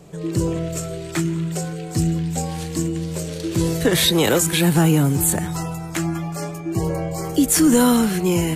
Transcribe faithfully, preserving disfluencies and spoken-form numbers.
Pysznie rozgrzewające. I cudownie.